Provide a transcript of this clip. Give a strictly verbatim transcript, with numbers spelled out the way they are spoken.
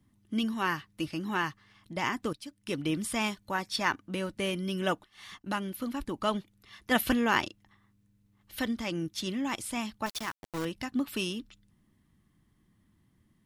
Ninh Hòa, tỉnh Khánh Hòa đã tổ chức kiểm đếm xe qua trạm bê o tê Ninh Lộc bằng phương pháp thủ công, tức là phân loại, phân thành chín loại xe qua trạm với các mức phí.